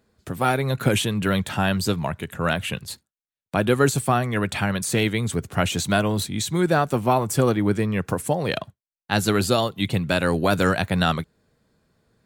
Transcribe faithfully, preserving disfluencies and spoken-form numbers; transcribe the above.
providing a cushion during times of market corrections. By diversifying your retirement savings with precious metals, you smooth out the volatility within your portfolio. As a result, you can better weather economic